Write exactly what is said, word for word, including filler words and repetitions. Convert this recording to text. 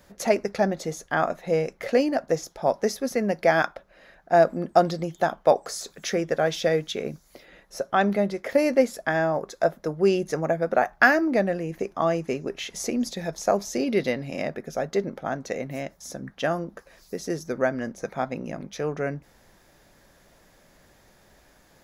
Take the clematis out of here, clean up this pot. This was in the gap uh, underneath that box tree that I showed you. So I'm going to clear this out of the weeds and whatever, but I am going to leave the ivy, which seems to have self-seeded in here because I didn't plant it in here, some junk. This is the remnants of having young children.